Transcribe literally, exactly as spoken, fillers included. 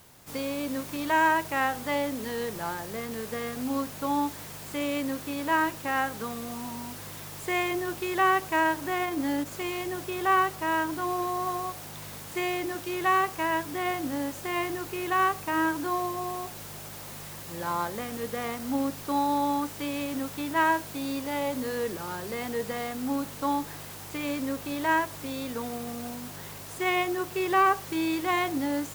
C'est nous qui la cardenne, la laine des moutons, c'est nous qui la cardons. C'est nous qui la cardenne, c'est nous qui la cardons. C'est nous qui la cardenne, c'est nous qui la cardons. La laine des moutons, c'est nous qui la filène, la laine des moutons, c'est nous qui la filons. C'est nous qui la filène.